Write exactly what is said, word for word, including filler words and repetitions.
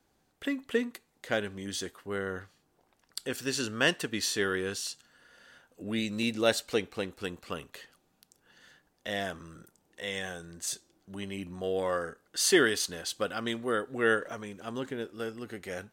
plink plink kind of music where if this is meant to be serious, we need less plink plink plink plink. Um, and we need more seriousness. But I mean, we're we're I mean, I'm looking at look again.